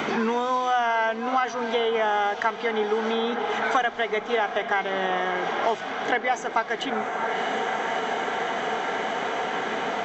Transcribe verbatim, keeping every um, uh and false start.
Nu, nu ajung ei campionii lumii fără pregătirea pe care o trebuia să facă